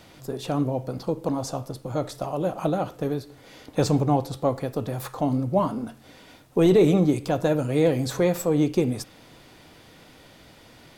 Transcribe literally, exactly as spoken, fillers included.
Kärnvapentrupperna sattes på högsta alert, det är det som på NATO-språk heter Defcon ett. Och i det ingick att även regeringschefer gick in i